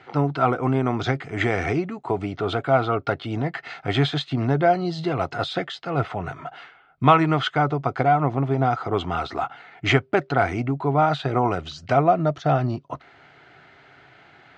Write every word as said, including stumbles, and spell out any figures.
Ale on jenom řekl, že Hejdukový to zakázal tatínek a že se s tím nedá nic dělat a sex telefonem. Malinovská to pak ráno v novinách rozmázla, že Petra Hejduková se role vzdala na přání od...